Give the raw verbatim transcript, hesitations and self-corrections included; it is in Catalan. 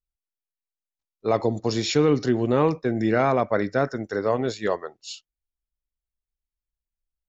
La composició del tribunal tendirà a la paritat entre dones i hòmens.